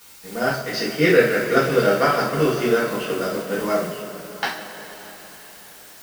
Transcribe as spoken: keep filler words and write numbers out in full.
Además, exigir el reemplazo de las bajas producidas con soldados peruanos.